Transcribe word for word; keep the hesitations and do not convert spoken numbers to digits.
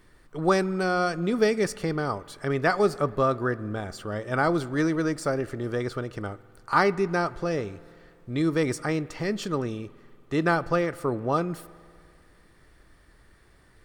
When uh, New Vegas came out, I mean, that was a bug-ridden mess, right? And I was really, really excited for New Vegas when it came out. I did not play New Vegas. I intentionally did not play it for one